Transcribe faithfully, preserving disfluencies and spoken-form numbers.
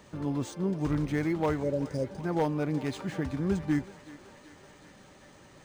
ulusunun Vurunçeri Voyvoran taltine ve onların geçmiş ve günümüz büyük